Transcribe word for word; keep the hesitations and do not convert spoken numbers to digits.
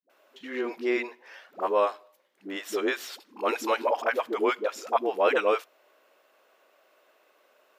Studium gehen, aber wie es so ist, man ist manchmal auch einfach beruhigt, dass das Abo weiterläuft.